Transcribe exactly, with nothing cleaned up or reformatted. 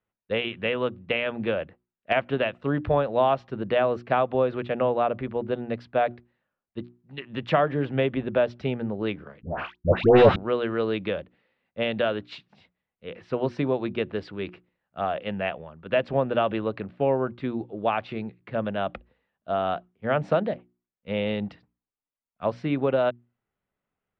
They they look damn good. After that three-point loss to the Dallas Cowboys, which I know a lot of people didn't expect, the the Chargers may be the best team in the league right now. They look really, really good. And uh, the so we'll see what we get this week uh, in that one. But that's one that I'll be looking forward to watching coming up uh, here on Sunday. And I'll see what uh,